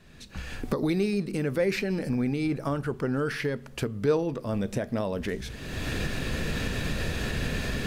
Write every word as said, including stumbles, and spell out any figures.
But we need innovation and we need entrepreneurship to build on the technologies.